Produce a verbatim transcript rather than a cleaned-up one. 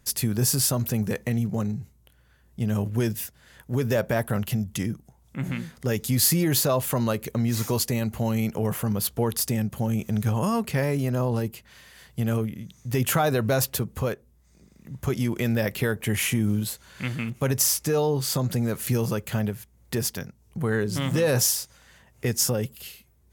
too. This is something that anyone, you know, with with that background can do. Mm-hmm. Like you see yourself from like a musical standpoint or from a sports standpoint and go, oh, okay, you know, like, you know, they try their best to put put you in that character's shoes, mm-hmm. but it's still something that feels like kind of distant. Whereas mm-hmm. this, it's like